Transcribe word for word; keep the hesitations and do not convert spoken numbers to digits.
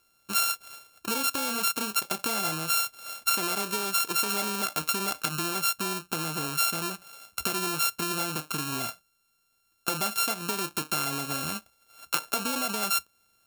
Bude to jeho strýc Okeanos se narodil s ukořenýma očima a bílostným plnovousem, který mu splýval do klína. Oba však byli titánové a oběma byla